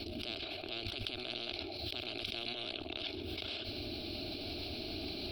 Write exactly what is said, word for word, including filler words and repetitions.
että vaan tekemällä parannetaan maailmaa.